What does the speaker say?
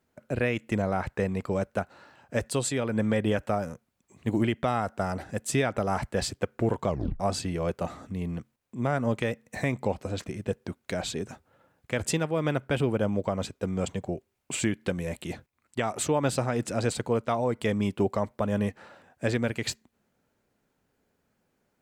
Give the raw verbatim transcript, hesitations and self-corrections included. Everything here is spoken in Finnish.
reittinä lähteä, niin kuin, että, että sosiaalinen media tai niin kuin ylipäätään, että sieltä lähtee sitten purkaamaan asioita, niin mä en oikein henkkohtaisesti itse tykkää siitä. Kert siinä voi mennä pesuveden mukana sitten myös niin kuin syyttömiäkin. Ja Suomessahan itse asiassa, kun oli tämä oikea Me Too-kampanja, niin esimerkiksi